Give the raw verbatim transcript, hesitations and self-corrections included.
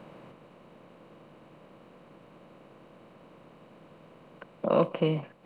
Okay.